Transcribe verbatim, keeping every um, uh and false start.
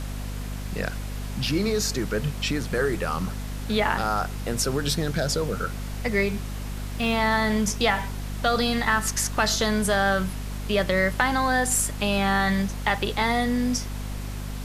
Yeah. Jeannie is stupid. She is very dumb. Yeah. Uh, and so we're just going to pass over her. Agreed. And, yeah, Belding asks questions of the other finalists, and at the end,